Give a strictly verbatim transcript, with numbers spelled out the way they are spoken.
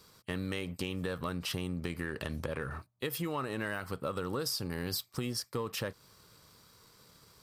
and make Game Dev Unchained bigger and better. If you want to interact with other listeners, please go check